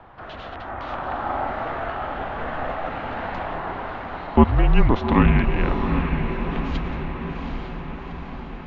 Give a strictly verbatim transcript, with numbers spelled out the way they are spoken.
Подмени настроение.